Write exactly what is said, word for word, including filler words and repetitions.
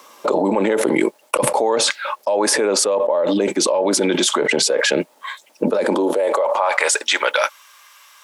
We want to hear from you. Of course, always hit us up. Our link is always in the description section. Black and Blue Vanguard Podcast at gmail dot com.